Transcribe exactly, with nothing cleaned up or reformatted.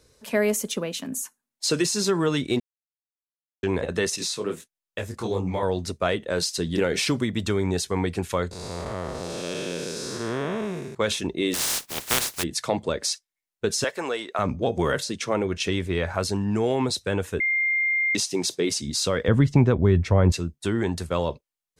precarious situations. So this is a really interesting, there's this sort of ethical and moral debate as to, you know, should we be doing this when we can focus? The question is, firstly, it's complex. But secondly, um, what we're actually trying to achieve here has enormous benefit to existing species. So everything that we're trying to do and develop